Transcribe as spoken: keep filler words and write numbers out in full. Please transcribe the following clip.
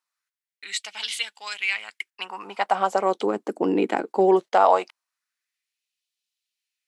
ystävällisiä koiria ja niin kuin mikä tahansa rotu, että kun niitä kouluttaa oikein